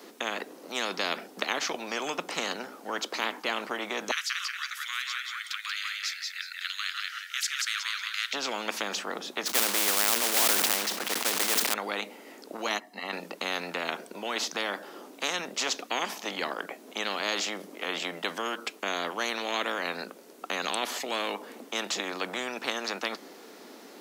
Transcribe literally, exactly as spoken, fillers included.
uh, you know, the, the actual middle of the pen, where it's packed down pretty good, that's where the flies are going to lay. It's going to be along the edges, along the fence rows. It's going to be around the water tanks, particularly if it gets kind of wet, wet and, and uh, moist there. And just off the yard, you know, as you as you divert uh, rainwater and and off flow into lagoon pens and things.